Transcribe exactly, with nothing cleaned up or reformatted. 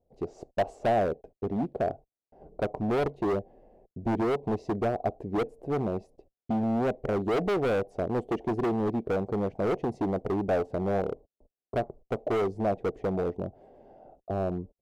спасает Рика, как Морти берет на себя ответственность и не проебывается. Ну, с точки зрения Рика, он, конечно, очень сильно проебался, но как такое знать вообще можно?